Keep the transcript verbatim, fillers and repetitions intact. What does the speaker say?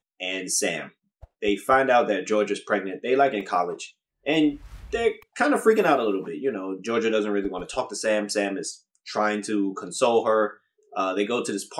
and Sam. They find out that Georgia's pregnant. They like in college. And they're kind of freaking out a little bit. You know, Georgia doesn't really want to talk to Sam. Sam is trying to console her. Uh, they go to this